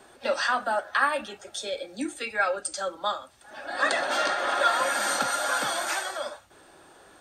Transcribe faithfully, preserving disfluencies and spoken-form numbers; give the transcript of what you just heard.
No, how about I get the kit and you figure out what to tell the mom?